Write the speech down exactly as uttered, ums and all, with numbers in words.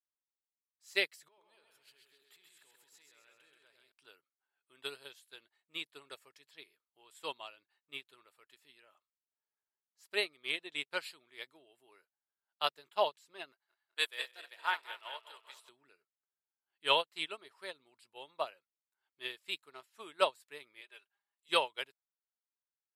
Sex gånger försökte tyska officerare döda Hitler under hösten nittonhundrafyrtiotre och sommaren nittonhundrafyrtiofyra. Sprängmedel i personliga gåvor, attentatsmän beväpnade med handgranater och pistoler. Ja, till och med självmordsbombare med fickorna fulla av sprängmedel jagade